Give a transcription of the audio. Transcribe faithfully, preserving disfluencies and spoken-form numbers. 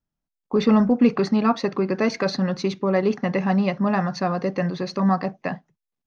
Kui sul on publikus nii lapsed kui ka täiskasvanud, siis pole lihtne teha nii, et mõlemad saavad etendusest oma kätte.